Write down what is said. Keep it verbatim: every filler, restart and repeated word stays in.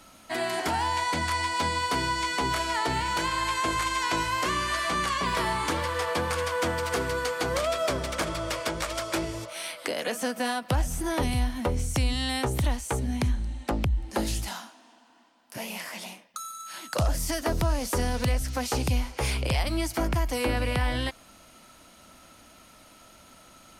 Красота опасная, сильная, страстная. Ну что, поехали. Косы до пояса, блеск по щеке. Я не с плаката, я в реальной.